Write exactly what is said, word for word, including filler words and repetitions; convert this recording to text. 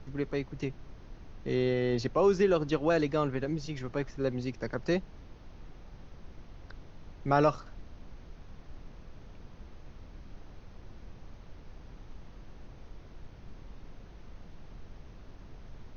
je voulais pas écouter. Et j'ai pas osé leur dire ouais les gars enlevez la musique, je veux pas écouter de la musique, t'as capté? Mais alors